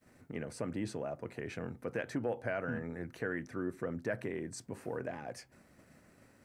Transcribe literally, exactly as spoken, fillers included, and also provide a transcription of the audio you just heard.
you know, some diesel application. But that two-bolt pattern mm. had carried through from decades before that.